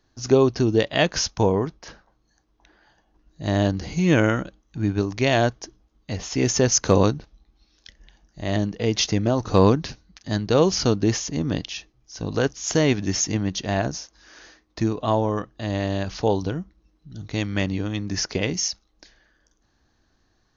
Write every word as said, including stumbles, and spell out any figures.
Let's go to the export, and here we will get a C S S code and H T M L code and also this image. So let's save this image as to our uh, folder, okay, menu in this case.